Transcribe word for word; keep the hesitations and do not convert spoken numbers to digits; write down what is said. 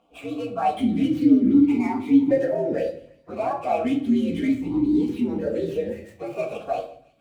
treated by conventional root canal treatment only, without directly addressing the issue of the lesion specifically.